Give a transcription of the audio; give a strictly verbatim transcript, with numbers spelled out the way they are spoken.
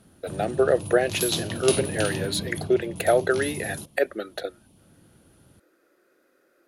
The number of branches in urban areas including Calgary and Edmonton.